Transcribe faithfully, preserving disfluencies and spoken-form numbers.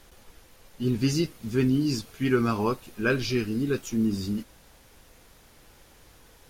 Il visite Venise puis le Maroc, l'Algérie, la Tunisie.